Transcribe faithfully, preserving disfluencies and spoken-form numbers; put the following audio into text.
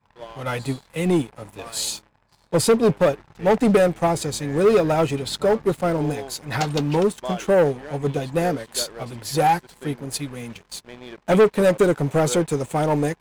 when I do any of this? Well, simply put, multi-band processing really allows you to scope your final mix and have the most control over dynamics of exact frequency ranges. Ever connected a compressor to the final mix